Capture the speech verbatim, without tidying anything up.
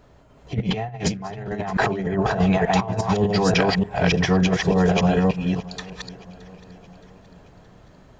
He began his minor league career playing at Thomasville, Georgia, at Georgia, Florida,